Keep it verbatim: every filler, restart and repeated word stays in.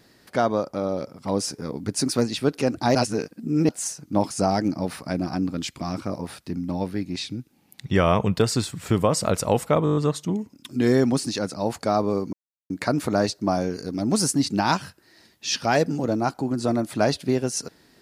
Aufgabe äh, raus, äh, beziehungsweise ich würde gerne ein Netz noch sagen auf einer anderen Sprache, auf dem Norwegischen. Ja, und das ist für was? Als Aufgabe, sagst du? Nee, muss nicht als Aufgabe. Man kann vielleicht mal, man muss es nicht nachschreiben oder nachgoogeln, sondern vielleicht wäre es